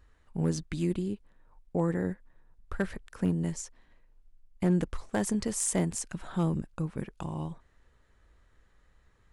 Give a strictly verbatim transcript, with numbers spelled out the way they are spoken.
was beauty, order, perfect cleanness, and the pleasantest sense of home over it all.